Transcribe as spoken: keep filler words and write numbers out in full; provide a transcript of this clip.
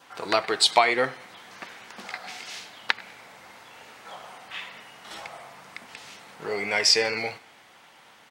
the leopard spider. Really nice animal.